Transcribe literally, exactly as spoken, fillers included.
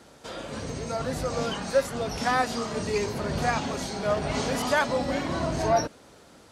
You know, this is a little, just a little casual you did for the Kappas, you know. This Kappa week, so I